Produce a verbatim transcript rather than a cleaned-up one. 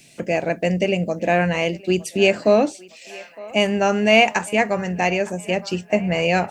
porque de repente le encontraron a él tweets viejos en donde hacía comentarios, hacía chistes medio